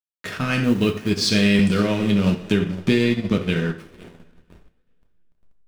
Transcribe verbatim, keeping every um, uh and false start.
kind of look the same. They're all, you know, they're big, but they're